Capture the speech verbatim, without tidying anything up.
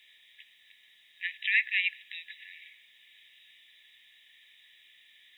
Настройка Xbox.